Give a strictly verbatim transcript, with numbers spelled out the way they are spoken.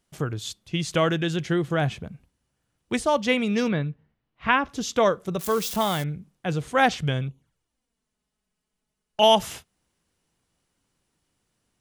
he started as a true freshman. We saw Jamie Newman have to start for the first time as a freshman off